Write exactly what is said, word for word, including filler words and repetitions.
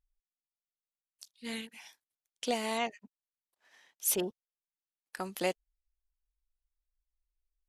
Claro, claro. Sí, completo.